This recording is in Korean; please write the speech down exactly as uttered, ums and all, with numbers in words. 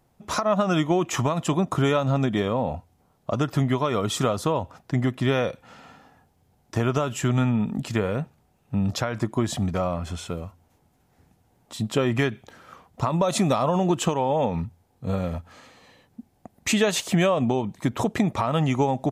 파란 하늘이고 주방 쪽은 그레이한 하늘이에요. 아들 등교가 열 시라서 등교길에 데려다주는 길에 음, 잘 듣고 있습니다 하셨어요. 진짜 이게 반반씩 나누는 것처럼 예. 피자 시키면 뭐 토핑 반은 이거 갖고